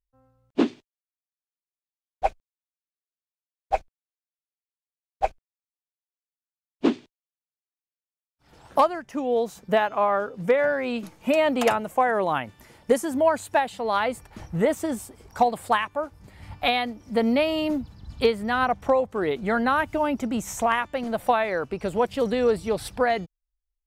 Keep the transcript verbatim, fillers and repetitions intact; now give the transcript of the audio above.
Other tools that are very handy on the fire line. This is more specialized. This is called a flapper, and the name is not appropriate. You're not going to be slapping the fire, because what you'll do is you'll spread